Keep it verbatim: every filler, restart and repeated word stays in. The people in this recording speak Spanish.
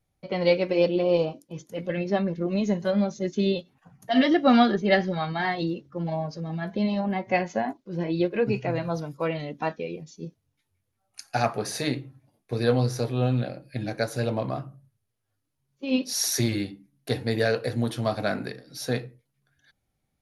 tendría que pedirle este permiso a mis roomies, entonces no sé si tal vez le podemos decir a su mamá y como su mamá tiene una casa, pues ahí yo creo que Ujú. cabemos mejor en el patio y así. Ah, pues sí, podríamos hacerlo en la, en la casa de la mamá. Sí, Sí, que es media, es mucho más grande. Sí,